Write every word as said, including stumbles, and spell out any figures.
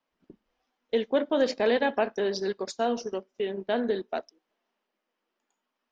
El cuerpo de escalera parte desde el costado suroccidental del patio.